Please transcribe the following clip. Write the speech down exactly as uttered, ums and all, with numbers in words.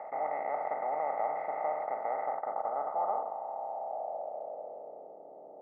wo die erste grüne Dampfschifffahrtsgesellschaft gegründet wurde?